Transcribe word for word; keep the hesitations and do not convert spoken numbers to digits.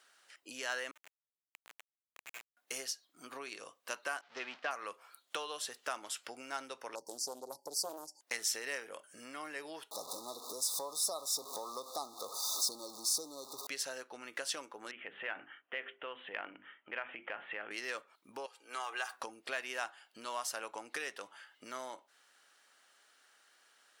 Y además es ruido. Trata de evitarlo. Todos estamos pugnando por la atención de las personas. El cerebro no le gusta tener que esforzarse, por lo tanto, si en el diseño de tus piezas de comunicación, como dije, sean textos, sean gráficas, sea video, vos no hablas con claridad, no vas a lo concreto, no